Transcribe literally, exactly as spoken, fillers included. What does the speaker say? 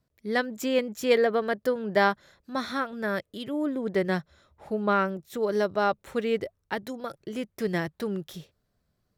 ꯂꯝꯖꯦꯟ ꯆꯦꯜꯂꯕ ꯃꯇꯨꯡꯗ ꯃꯍꯥꯛꯅ ꯏꯔꯨ ꯂꯨꯗꯅ ꯍꯨꯃꯥꯡ ꯆꯣꯠꯂꯕ ꯐꯨꯔꯤꯠ ꯑꯗꯨꯃꯛ ꯂꯤꯠꯇꯨꯅ ꯇꯨꯝꯈꯤ ꯫